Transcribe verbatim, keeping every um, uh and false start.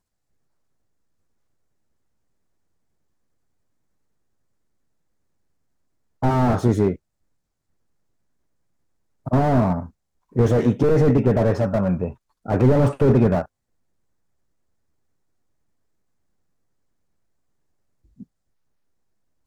Ah, sí, sí. Ah, y, o sea, ¿y qué es etiquetar exactamente? ¿A qué llamas tú etiquetar?